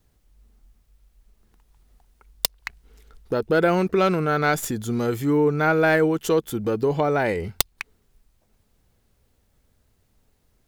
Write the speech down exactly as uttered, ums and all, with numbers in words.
Kpekpeɖeŋu kple nunana si dumeviwo na lae wotsɔ tu gbedoxɔ lae.